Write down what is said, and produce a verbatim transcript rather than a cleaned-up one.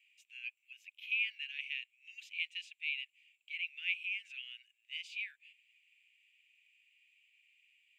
Stock was a can that I had most anticipated getting my hands on this year.